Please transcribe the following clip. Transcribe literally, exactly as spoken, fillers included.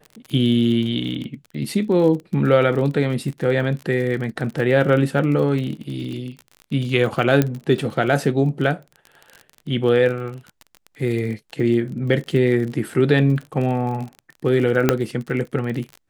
Y, y sí, pues lo- la pregunta que me hiciste, obviamente me encantaría realizarlo y, y- y que ojalá, de hecho, ojalá se cumpla y poder eh, que, ver que disfruten como puedo lograr lo que siempre les prometí.